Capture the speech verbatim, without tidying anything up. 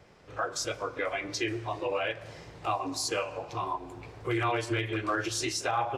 parks that we're going to on the way. Um, so um, we can always make an emergency stop